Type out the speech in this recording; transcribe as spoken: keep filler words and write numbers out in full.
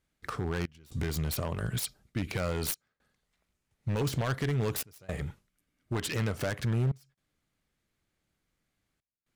courageous business owners, because most marketing looks the same, which in effect means